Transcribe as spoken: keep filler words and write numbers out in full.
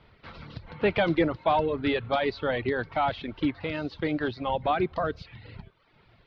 I think I'm going to follow the advice right here. Caution, keep hands, fingers, and all body parts